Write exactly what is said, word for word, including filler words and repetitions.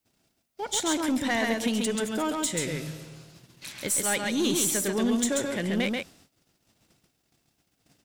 What shall I compare the kingdom of God to? It's like yeast that a woman took and mixed